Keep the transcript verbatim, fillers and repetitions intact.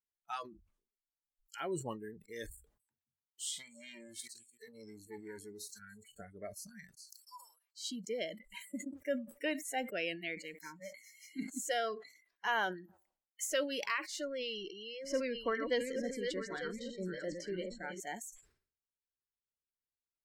Um, I was wondering if she used any of these videos at this time to talk about science. She did. good, good segue in there, J Prophet. so, um, so we actually so we recorded this in the teacher's lounge in a two-day process.